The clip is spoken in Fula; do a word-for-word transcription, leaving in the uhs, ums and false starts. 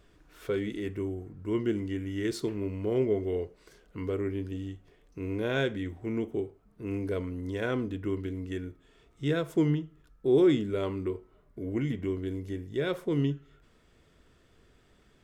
fawi e dow dombel ngel yeso mum mawgo ngo mbarodi ndi ŋaaɓi hunuko ngam ñamde dombel ngel. Yafomi o yi lamɗo, wulli dombel ngel, yafomi.